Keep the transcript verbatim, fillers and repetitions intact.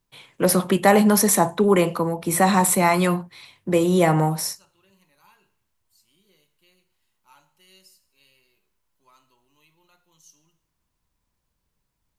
los hospitales no se saturen como quizás hace años No se veíamos. satura en general. Sí, es que antes, eh, cuando uno iba a una consulta,